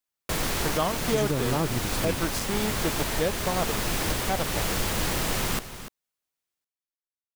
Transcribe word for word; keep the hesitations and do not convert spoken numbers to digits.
For Don Quixote had perceived that the dead body was a catapult.